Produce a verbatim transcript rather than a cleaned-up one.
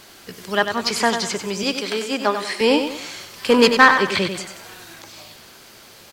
pour l'apprentissage de cette musique réside dans le fait qu'elle n'est pas écrite.